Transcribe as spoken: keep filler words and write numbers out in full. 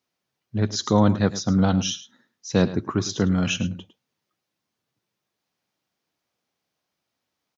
"Let's go and have some lunch," said the crystal merchant.